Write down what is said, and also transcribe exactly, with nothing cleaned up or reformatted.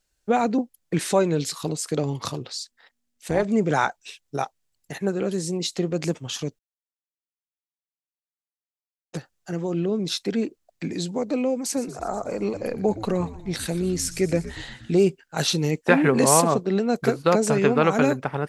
بعده الفاينلز، خلاص كده وهنخلص. فيا ابني بالعقل، لا، احنا دلوقتي عايزين نشتري بدلة مشروع. انا بقول لهم نشتري الاسبوع ده اللي هو مثلا آه، ال- بكره الخميس كده. ليه؟ عشان هيكون تحلو لسه اه. فاضل لنا ك- بالظبط، كذا يوم هتفضلوا في على الامتحانات